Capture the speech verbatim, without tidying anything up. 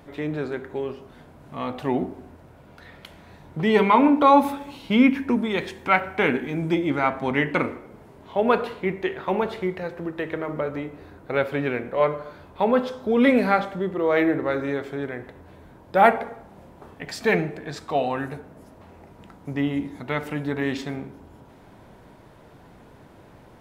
changes it goes uh, through. The amount of heat to be extracted in the evaporator, how much heat, how much heat has to be taken up by the refrigerant, or how much cooling has to be provided by the refrigerant, that extent is called the refrigeration